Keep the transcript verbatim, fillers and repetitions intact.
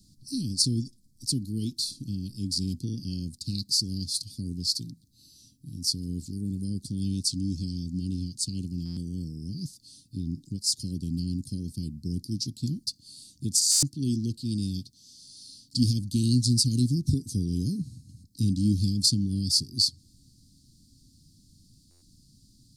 Yeah, so it's a great uh, example of tax loss harvesting. And so if you're one of our clients and you have money outside of an I R A or Roth in what's called a non-qualified brokerage account, it's simply looking at, do you have gains inside of your portfolio, and do you have some losses?